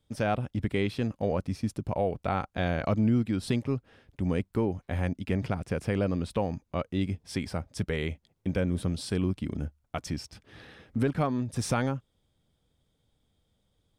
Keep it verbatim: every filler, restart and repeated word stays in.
koncerter i bagagen over de sidste par år, der er, og den nyudgivet single, Du må ikke gå, er han igen klar til at tage landet med storm og ikke se sig tilbage, endda nu som selvudgivende artist. Velkommen til sanger